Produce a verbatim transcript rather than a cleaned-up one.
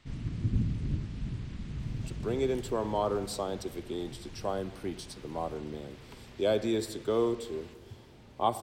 To bring it into our modern scientific age, to try and preach to the modern man. The idea is to go to often